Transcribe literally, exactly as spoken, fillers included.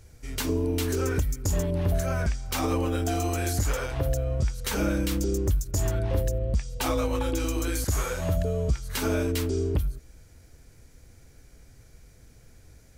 Cut, cut. All I wanna do is cut, cut. All I wanna do is cut, cut.